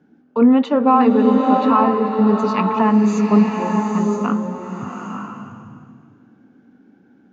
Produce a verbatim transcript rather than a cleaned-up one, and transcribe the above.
Unmittelbar über dem Portal befindet sich ein kleines Rundbogenfenster.